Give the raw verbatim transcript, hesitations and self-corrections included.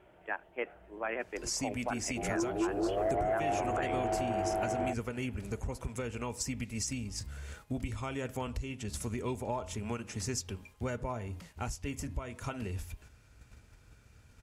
C B D C transactions, the provision of M O Ts as a means of enabling the cross-conversion of C B D Cs will be highly advantageous for the overarching monetary system, whereby, as stated by Cunliffe,